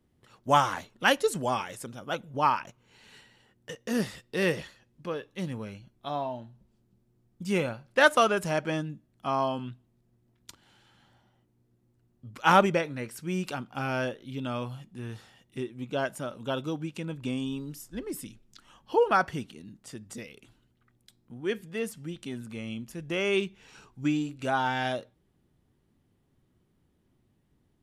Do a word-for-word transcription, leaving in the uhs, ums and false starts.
Why? Like, just why sometimes. Like, why? Uh, uh, but anyway, um, yeah, that's all that's happened. Um, I'll be back next week. I'm, uh, you know, the it, we got to, we got a good weekend of games. Let me see. Who am I picking today? With this weekend's game, today we got